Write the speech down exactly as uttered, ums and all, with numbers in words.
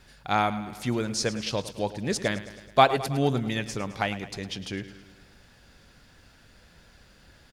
Um, fewer than seven shots blocked in this game, but it's more the minutes that I'm paying attention to.